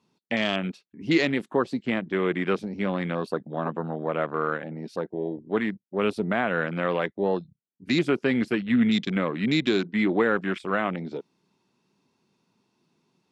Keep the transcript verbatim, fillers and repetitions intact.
And he, and of course he can't do it. He doesn't, he only knows like one of them or whatever. And he's like, well, what do you, what does it matter? And they're like, well, these are things that you need to know. You need to be aware of your surroundings.